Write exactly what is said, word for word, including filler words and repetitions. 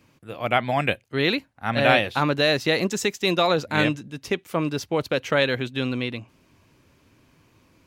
I don't mind it. Really? Amadeus. Uh, Amadeus, yeah, into sixteen dollars. And yep. the tip from the sports bet trader who's doing the meeting.